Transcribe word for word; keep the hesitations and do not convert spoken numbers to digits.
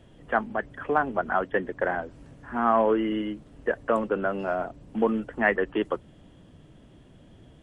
chăm bạch khăng bản áo chân được ra hai trong từ nâng môn ngày đời kia bậc